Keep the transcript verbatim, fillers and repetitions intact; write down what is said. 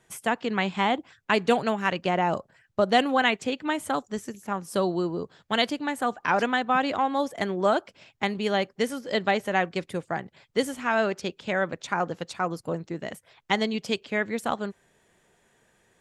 stuck in my head. I don't know how to get out. But then when I take myself, this sounds so woo-woo. When I take myself out of my body almost and look and be like, this is advice that I would give to a friend. This is how I would take care of a child if a child was going through this. And then you take care of yourself and